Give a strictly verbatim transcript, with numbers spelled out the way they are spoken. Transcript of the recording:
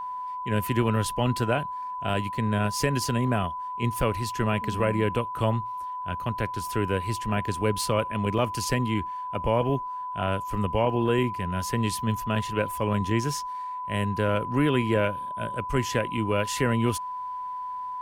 you know, if you do want to respond to that, uh, you can uh, send us an email, info at history makers radio dot com. Uh, contact us through the History Makers website, and we'd love to send you a Bible uh, from the Bible League and uh, send you some information about following Jesus, and uh, really uh, appreciate you uh, sharing your